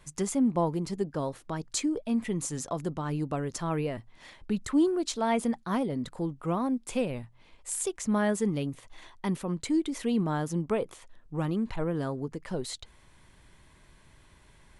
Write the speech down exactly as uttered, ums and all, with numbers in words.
disembark into the Gulf by two entrances of the Bayou Barataria, between which lies an island called Grande Terre, six miles in length and from two to three miles in breadth, running parallel with the coast.